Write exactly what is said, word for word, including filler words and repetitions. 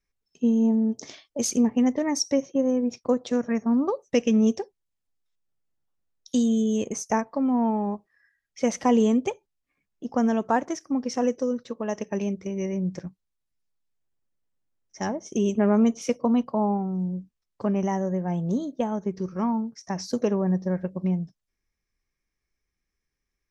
Y mm, es, imagínate una especie de bizcocho redondo, pequeñito, y está como, o sea, es caliente, y cuando lo partes como que sale todo el chocolate caliente de dentro, ¿sabes? Y normalmente se come con, con helado de vainilla o de turrón. Está súper bueno, te lo recomiendo.